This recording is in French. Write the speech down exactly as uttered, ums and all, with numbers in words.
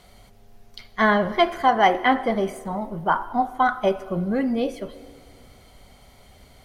Un vrai travail intéressant va enfin être mené sur